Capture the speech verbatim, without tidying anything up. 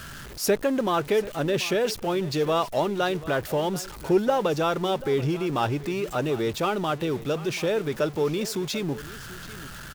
Second market અને SharesPoint જેવા online platforms ખુલ્લા બજારમાં પેઢીની માહિતી અને વેચાણ માટે ઉપલબ્ધ શેર વિકલ્પોની સૂચિ મૂકે છે.